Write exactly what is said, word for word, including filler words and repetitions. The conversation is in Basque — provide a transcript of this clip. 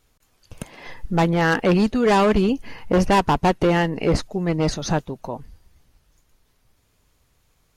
Baina egitura hori ez da bat-batean eskumenez osatuko.